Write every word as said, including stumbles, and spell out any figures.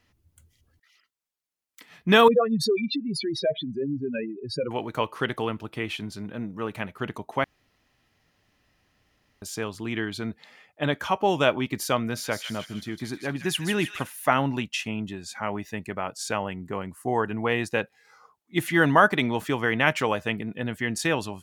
No, we don't. So each of these three sections ends in a, a set of what we call critical implications and, and really kind of critical questions as sales leaders. And and a couple that we could sum this section up into, because I mean, this really profoundly changes how we think about selling going forward in ways that if you're in marketing will feel very natural, I think. And, and if you're in sales, will